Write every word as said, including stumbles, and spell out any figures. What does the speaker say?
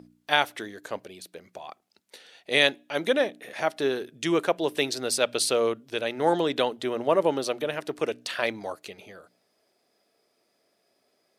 after your company has been bought. And I'm going to have to do a couple of things in this episode that I normally don't do. And one of them is I'm going to have to put a time mark in here.